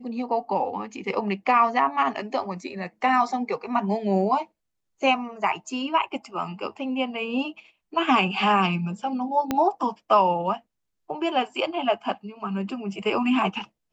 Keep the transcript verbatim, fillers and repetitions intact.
con hươu cao cổ. Chị thấy ông đấy cao dã man, ấn tượng của chị là cao xong kiểu cái mặt ngố ngố ấy. Xem giải trí vãi cái trưởng, kiểu thanh niên đấy nó hài hài mà xong nó ngô ngố tổ tổ ấy. Không biết là diễn hay là thật, nhưng mà nói chung là chị thấy ông ấy hài thật.